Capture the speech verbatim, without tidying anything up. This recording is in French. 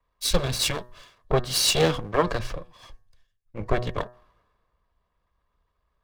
Sommation audiciaire Blancafort. Gaudiband.